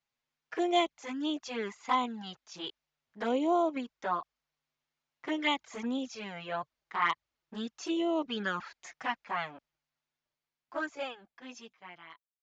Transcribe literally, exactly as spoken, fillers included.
くがつにじゅうさんにち土曜日とくがつにじゅうよっか日曜日のふつかかん、午前くじから